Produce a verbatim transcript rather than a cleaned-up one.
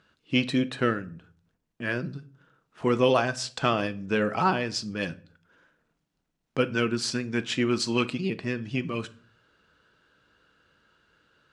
He too turned, and for the last time their eyes met. But noticing that she was looking at him, he motioned